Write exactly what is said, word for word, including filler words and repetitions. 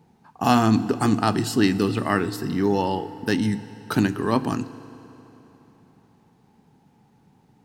Um, um, obviously, those are artists that you all that you kind of grew up on.